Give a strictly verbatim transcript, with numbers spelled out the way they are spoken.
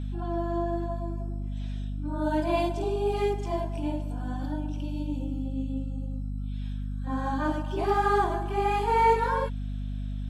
Vore dieta che valghi, agya che